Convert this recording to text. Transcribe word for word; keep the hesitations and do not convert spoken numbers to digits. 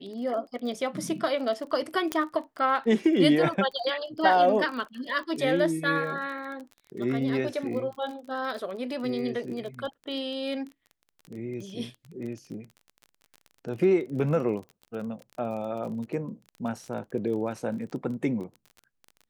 Iya, akhirnya siapa sih, Kak, yang nggak suka, itu kan cakep, Kak. Dia Iya, tuh banyak yang ituain, tahu. Kak, makanya aku Iya. jealous-an, makanya Iya aku sih. cemburuan, Kak, soalnya dia banyak Iya nyede sih. ngedeketin. Iya sih Ih. iya sih. Tapi bener loh, Reno, eee, mungkin masa kedewasaan itu penting loh.